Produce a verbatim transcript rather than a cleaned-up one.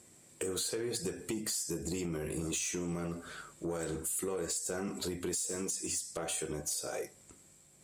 Eusebius depicts the dreamer in Schumann while Florestan represents his passionate side.